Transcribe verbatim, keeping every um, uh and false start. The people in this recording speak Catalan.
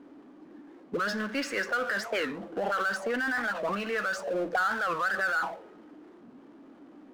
Les notícies del castell ho relacionen amb la família vescomtal del Berguedà.